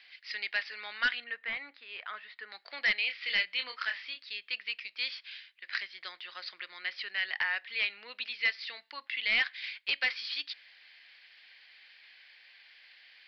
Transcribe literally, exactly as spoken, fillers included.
Ce n'est pas seulement Marine Le Pen qui est injustement condamnée, c'est la démocratie qui est exécutée. Le président du Rassemblement national a appelé à une mobilisation populaire et pacifique.